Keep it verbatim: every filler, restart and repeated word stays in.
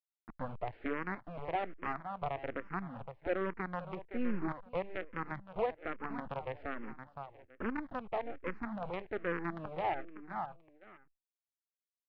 tentaciones un gran tema para tropezarnos, pero lo que nos distingue es nuestra respuesta cuando tropezamos. Hoy nos encontramos esos momentos de debilidad